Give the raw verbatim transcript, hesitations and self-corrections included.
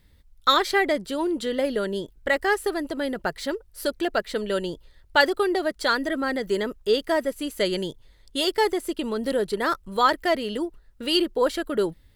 ఆషాఢ June జూలైలోని ప్రకాశవంతమైన పక్షం శుక్లపక్షంలోని పదకొండవ చాంద్రమాన దినం ఏకాదశి శయనీ, ఏకాదశికి ముందురోజున వార్కారీలు వీరి పోషకుడు.